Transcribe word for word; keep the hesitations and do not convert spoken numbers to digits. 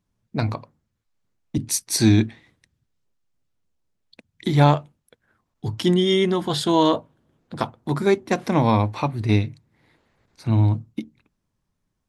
なんか、いつつ、いや、お気に入りの場所は、なんか、僕が行ってやったのはパブで、その、い